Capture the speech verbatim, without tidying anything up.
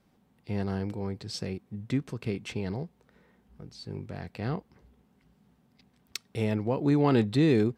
and I'm going to say duplicate channel. Let's zoom back out. And what we want to do